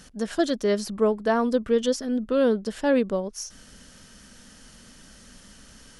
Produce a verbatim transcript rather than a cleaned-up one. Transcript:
The fugitives broke down the bridges and burned the ferryboats.